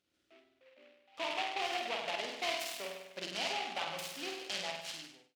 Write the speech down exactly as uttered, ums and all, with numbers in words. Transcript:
¿Cómo puedes guardar el texto? Primero damos clic en Archivo.